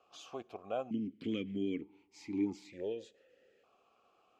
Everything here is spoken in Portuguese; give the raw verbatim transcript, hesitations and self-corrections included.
se foi tornando um clamor silencioso,